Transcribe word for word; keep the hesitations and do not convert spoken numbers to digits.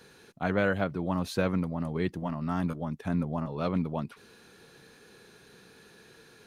I'd rather have the one oh seven, the one oh eight, the one oh nine, the one ten, the one eleven, the one twenty.